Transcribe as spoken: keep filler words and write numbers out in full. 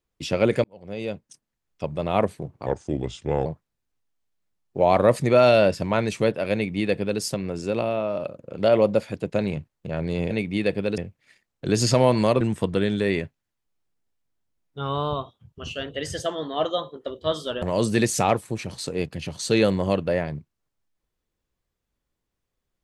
يشغل كام اغنيه. طب ده انا عارفه. عارفه بسمعه. وعرفني بقى، سمعني شويه اغاني جديده كده لسه منزلها. لا الواد ده في حته تانية يعني، اغاني جديده كده لسه لسه سامعه النهارده، المفضلين ليا. اه، مش انت لسه سامعه النهارده؟ انت بتهزر يا انا اسطى. قصدي لسه عارفه شخصيه كشخصيه النهارده يعني.